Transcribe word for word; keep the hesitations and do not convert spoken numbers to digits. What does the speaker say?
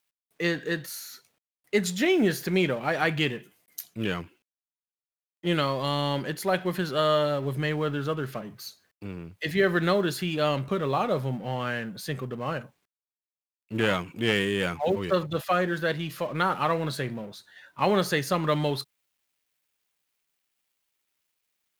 it, it's it's genius to me though. I, I get it. Yeah. You know, um, it's like with his uh with Mayweather's other fights. Mm. If you ever notice, he um put a lot of them on Cinco de Mayo. Yeah, yeah, yeah. yeah. Most oh, yeah. of the fighters that he fought, not I don't want to say most. I want to say some of the most